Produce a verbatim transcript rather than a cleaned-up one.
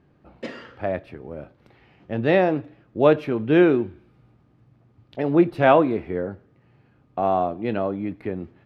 patch it with. And then what you'll do, and we tell you here, uh, you know, you can